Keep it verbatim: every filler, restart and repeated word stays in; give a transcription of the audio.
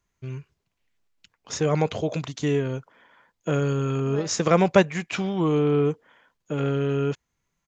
Mmh. C'est vraiment trop compliqué, heu heu, Ouais. c'est vraiment pas du tout, heu heu